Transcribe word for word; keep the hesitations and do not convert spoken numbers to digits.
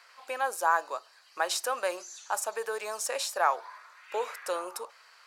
apenas água, mas também a sabedoria ancestral. Portanto,